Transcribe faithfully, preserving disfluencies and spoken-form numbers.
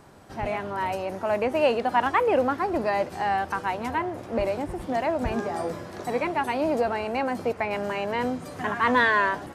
cari yang lain. Kalau dia sih kayak gitu, karena kan di rumah kan juga uh, kakaknya kan bedanya sih sebenarnya lumayan jauh. Tapi kan kakaknya juga mainnya masih pengen mainan anak-anak.